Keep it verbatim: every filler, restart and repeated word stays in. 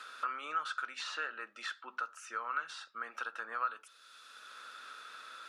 Armino scrisse le Disputationes mentre teneva lezioni.